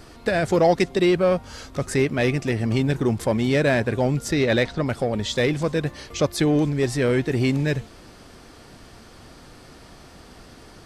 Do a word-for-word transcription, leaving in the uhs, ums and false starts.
vorangetrieben. Da sieht man eigentlich im Hintergrund von mir der ganze elektromechanische Teil von der Station. Wir sind auch dahinter.